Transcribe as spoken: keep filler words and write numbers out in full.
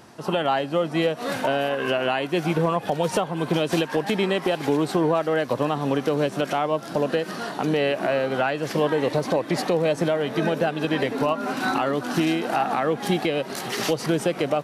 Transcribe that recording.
আসলে ৰাইজৰ যি ৰাইজে যি ধৰণৰ সমস্যাৰ সন্মুখীন হৈছিলে প্ৰতিদিনে ইয়াত গৰু চুৰ হোৱাৰ দৰে ঘটনা সংঘটিত হৈ আছিল তাৰ ফলতে আমি ৰাইজ আচলতে যথেষ্ট অতিষ্ঠ হৈ আছিল আৰু ইতিমধ্যে আমি যদি দেখুৱাওঁ আৰক্ষী আৰক্ষী উপস্থিত হৈছে কেইবা